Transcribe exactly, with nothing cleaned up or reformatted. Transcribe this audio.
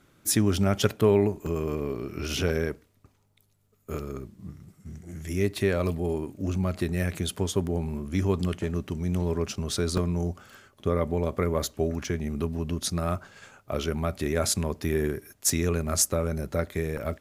si už načrtol, že viete, alebo už máte nejakým spôsobom vyhodnotenú tú minuloročnú sezónu, ktorá bola pre vás poučením do budúcna a že máte jasno tie ciele nastavené také,